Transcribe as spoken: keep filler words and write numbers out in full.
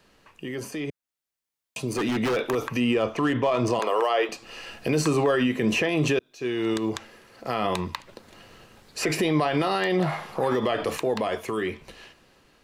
You can see that you get with the uh, three buttons on the right, and this is where you can change it to um, sixteen by nine or go back to four by three.